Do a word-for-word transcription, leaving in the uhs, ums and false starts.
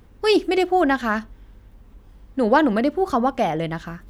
เฮ้ยไม่ได้พูดนะคะหนูว่าหนูไม่ได้พูดคำว่าแก่เลยนะคะ